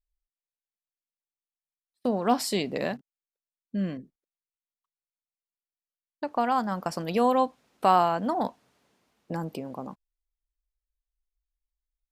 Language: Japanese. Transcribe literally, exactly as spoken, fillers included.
そうらしいで。うん。だからなんかそのヨーロッパの、なんていうのかな。